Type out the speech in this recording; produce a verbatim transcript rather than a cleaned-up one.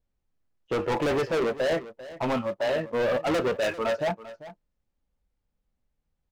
जो ढोकला जैसा ही होता है, अमन होता है, वो अलग होता है थोड़ा सा।